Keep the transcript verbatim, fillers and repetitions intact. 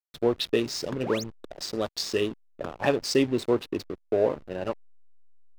workspace. I'm going to go ahead and select save. Uh, I haven't saved this workspace before, and I don't